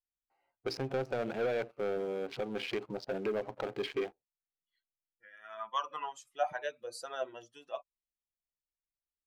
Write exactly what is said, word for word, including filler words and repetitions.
بس انت مثلا ايه رأيك في شرم الشيخ مثلا؟ ليه ما فكرتش فيها؟ يعني برضه انا بشوف لها حاجات، بس انا مشدود